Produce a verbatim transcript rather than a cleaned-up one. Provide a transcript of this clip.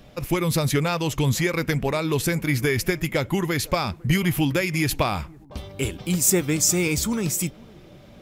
Fueron sancionados con cierre temporal los centros de estética Curve Spa, Beautiful Lady Spa. El I C B C es una institución